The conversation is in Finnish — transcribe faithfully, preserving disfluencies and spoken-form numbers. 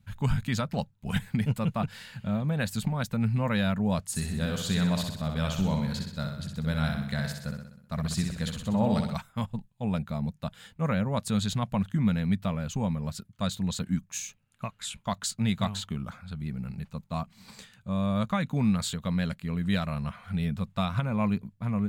kun kisat loppui. Niin tota, menestysmaista nyt Norja ja Ruotsi, ja jos siihen lasketaan vielä Suomi ja sitten, sitten Venäjä, mikä ei sitten tarvitse siitä keskustella ollenkaan, ollenkaan, mutta Norja ja Ruotsi on siis napannut kymmenen mitaleja, Suomella taisi tulla se yksi. Kaksi. Kaksi, niin kaksi no. kyllä, se viimeinen. Niin tota, Kai Kunnas, joka meilläkin oli vieraana, niin tota, hänellä oli, hän oli